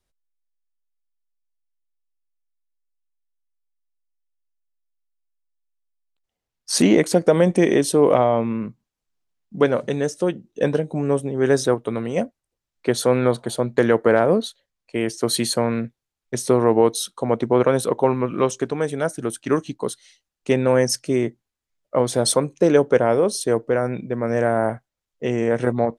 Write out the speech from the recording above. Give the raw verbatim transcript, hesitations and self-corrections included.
Sí, exactamente eso. am, bueno, en esto entran como unos niveles de autonomía, que son los que son teleoperados, que estos sí son estos robots como tipo drones, o como los que tú mencionaste, los quirúrgicos, que no es que, o sea, son teleoperados, se operan de manera eh, remota.